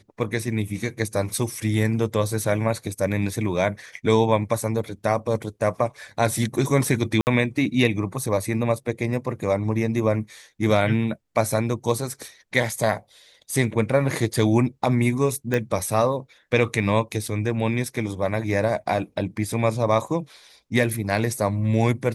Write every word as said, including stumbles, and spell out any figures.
porque significa que están sufriendo todas esas almas que están en ese lugar. Luego van pasando otra etapa, otra etapa, así co- consecutivamente, y el grupo se va haciendo más pequeño porque van muriendo y van, y van pasando cosas que hasta se encuentran que según amigos del pasado, pero que no, que son demonios que los van a guiar a- al al piso más abajo, y al final está muy